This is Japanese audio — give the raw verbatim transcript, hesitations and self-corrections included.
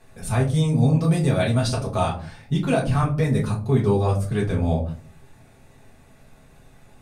最近オウンドメディアをやりましたとか、いくらキャンペーンでかっこいい動画を作れても